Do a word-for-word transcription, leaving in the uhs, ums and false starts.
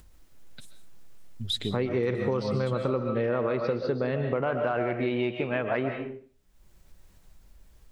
उसके भाई बाद एयरफोर्स में मतलब मेरा भाई सबसे बहन बड़ा टारगेट यही है कि मैं भाई